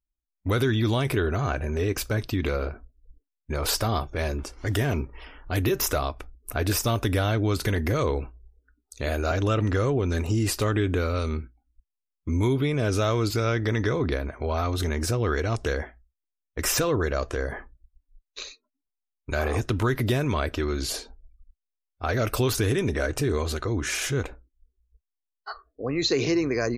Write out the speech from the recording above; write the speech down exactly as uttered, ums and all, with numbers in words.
whether you like it or not, and they expect you to, you know, stop. And again, I did stop. I just thought the guy was going to go, and I let him go, and then he started um, moving as I was uh, going to go again. Well, I was going to accelerate out there. Accelerate out there. Now to hit the brake again, Mike, it was... I got close to hitting the guy, too. I was like, oh, shit. When you say hitting the guy,